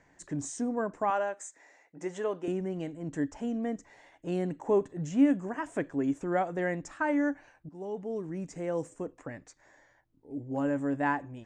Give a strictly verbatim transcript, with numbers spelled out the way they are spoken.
consumer products, digital gaming and entertainment, and, quote, geographically throughout their entire global retail footprint, whatever that means.